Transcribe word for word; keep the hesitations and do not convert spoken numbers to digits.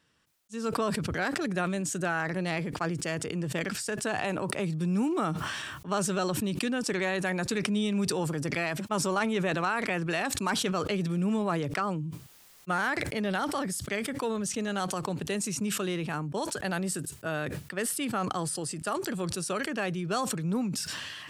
Het is ook wel gebruikelijk dat mensen daar hun eigen kwaliteiten in de verf zetten en ook echt benoemen wat ze wel of niet kunnen, terwijl je daar natuurlijk niet in moet overdrijven. Maar zolang je bij de waarheid blijft, mag je wel echt benoemen wat je kan. Maar in een aantal gesprekken komen misschien een aantal competenties niet volledig aan bod. En dan is het uh, kwestie van als sollicitant ervoor te zorgen dat je die wel vernoemt.